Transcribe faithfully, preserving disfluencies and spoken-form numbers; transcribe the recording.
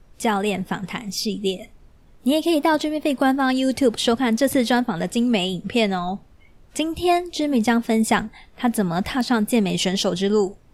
教练访谈系列。你也可以到 Jimmy Fake 官方 YouTube 收看这次专访的精美影片哦。今天 Jimmy 将分享他怎么踏上健美选手之路，